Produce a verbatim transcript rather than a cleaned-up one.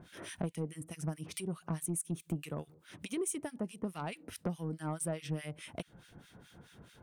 A je to jeden z tzv. Štyroch ázijských tigrov. Videli ste tam takýto vibe toho naozaj, že